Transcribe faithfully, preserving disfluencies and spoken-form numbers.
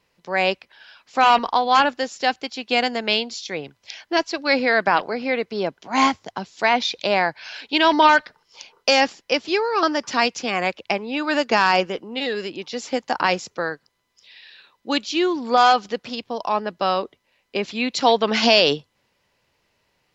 break from a lot of the stuff that you get in the mainstream. That's what we're here about. We're here to be a breath of fresh air. You know, Mark, if if you were on the Titanic and you were the guy that knew that you just hit the iceberg, would you love the people on the boat if you told them, hey,